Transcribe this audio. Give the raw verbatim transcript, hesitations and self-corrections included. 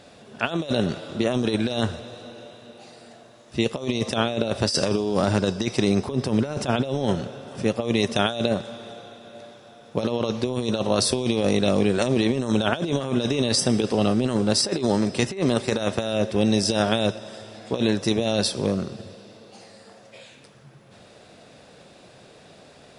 عملا بأمر الله في قوله تعالى فاسألوا أهل الذكر إن كنتم لا تعلمون، في قوله تعالى ولو ردوه إلى الرسول وإلى أولي الأمر منهم لعلمه الذين يستنبطون منهم لسلموا من كثير من الخلافات والنزاعات والالتباس وال